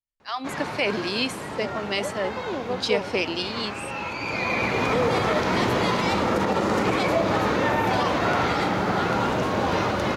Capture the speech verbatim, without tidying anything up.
É uma música feliz, você começa o dia feliz.